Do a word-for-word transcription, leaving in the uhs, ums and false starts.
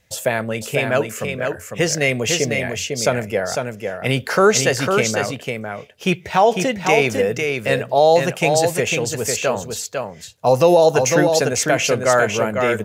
family came family out from came there. Out from His there. name was His Shimei, name was Shimei, son of Gera. Son of Gera. And he cursed, and he as, cursed he came as he came out. He pelted, he pelted David, David and all and the king's all officials, the king's with, officials stones. with stones. Although all the Although troops all the and the special guard were on David's